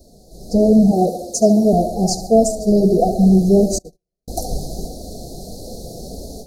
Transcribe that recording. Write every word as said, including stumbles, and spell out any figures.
during her tenure as First Lady of New Jersey.